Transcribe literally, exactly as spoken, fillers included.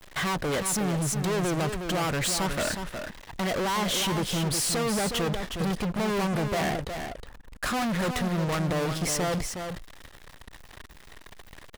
happy at seeing his dearly loved daughter suffer, and at last she became so wretched that he could no longer bear it. Calling her to him one day, he said,